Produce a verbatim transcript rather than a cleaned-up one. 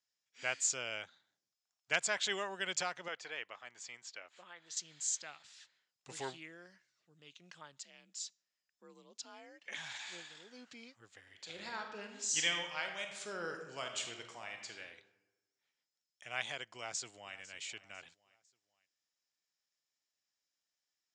That's uh, that's actually what we're going to talk about today, behind the scenes stuff. Behind the scenes stuff. Before we're here, we're making content. We're a little tired. We're a little loopy. We're very tired. It happens. You know, I went for lunch with a client today, and I had a glass of wine, and I should not have.